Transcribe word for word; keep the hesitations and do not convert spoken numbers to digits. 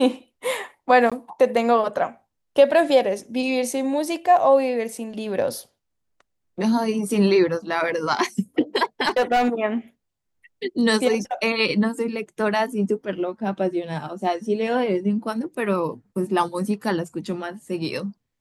Bueno, te tengo otra. ¿Qué prefieres, vivir sin música o vivir sin libros? Ay, sin libros, la verdad. Yo también. No soy, Pienso, eh, no soy lectora así súper loca, apasionada. O sea, sí leo de vez en cuando, pero pues la música la escucho más seguido.